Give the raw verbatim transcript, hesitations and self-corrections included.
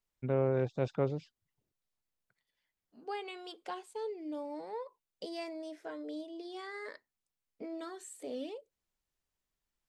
de estas cosas? Bueno, en mi casa no, y en mi familia no sé.